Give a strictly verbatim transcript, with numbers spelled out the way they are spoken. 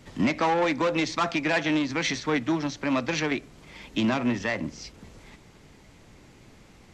Neka u ovoj godini svaki građanin izvrši svoju dužnost prema državi i narodnoj zajednici.